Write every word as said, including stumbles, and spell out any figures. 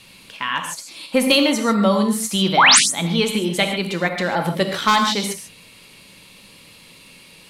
cast. His name is Ramon Stevens, and he is the executive director of The Conscious